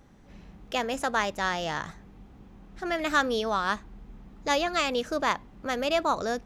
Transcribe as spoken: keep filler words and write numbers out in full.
แกไม่สบายใจอ่ะทำไมมันทำงี้วะแล้วยังไงอันนี้คือแบบมันไม่ได้บอกเลิก